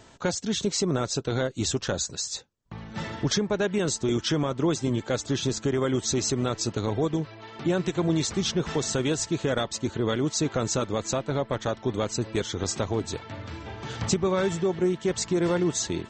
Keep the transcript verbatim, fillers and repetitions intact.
Кастрычнік семнадцатага і сучаснасць. У чым падабенства і ў чым адрозненні кастрычніцкай рэвалюцыі семнадцатага году і антыкамуністычных постсавецкіх і арабскіх рэвалюцый канца двадцатага, пачатку двадцать першага стагоддзя. Ці бываюць добрыя і кепскія рэвалюцыі?